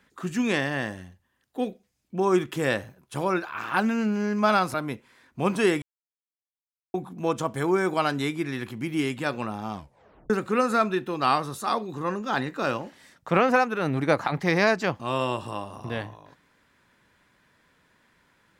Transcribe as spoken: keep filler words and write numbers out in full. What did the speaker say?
그중에 꼭 뭐 이렇게 저걸 아는 만한 사람이 먼저 얘기, 뭐 저 배우에 관한 얘기를 이렇게 미리 얘기하거나, 그래서 그런 사람들이 또 나와서 싸우고 그러는 거 아닐까요? 그런 사람들은 우리가 강퇴해야죠. 어허. 네.